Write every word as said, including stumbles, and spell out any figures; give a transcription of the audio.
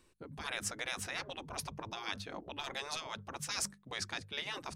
париться, греться. Я буду просто продавать ее, буду организовывать процесс, как бы искать клиентов,